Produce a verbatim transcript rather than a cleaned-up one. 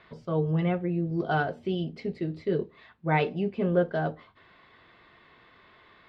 So whenever you uh, see two two two, right, you can look up